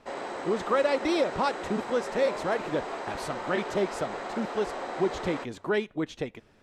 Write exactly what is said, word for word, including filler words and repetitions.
It was a great idea. Pod toothless takes, right? You could have some great takes, some toothless. Which take is great? Which take is